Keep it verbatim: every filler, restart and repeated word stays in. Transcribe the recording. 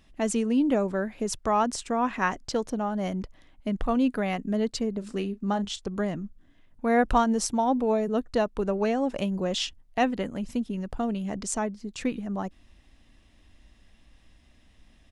As he leaned over, his broad straw hat tilted on end, and Pony Grant meditatively munched the brim, whereupon the small boy looked up with a wail of anguish, evidently thinking the pony had decided to treat him like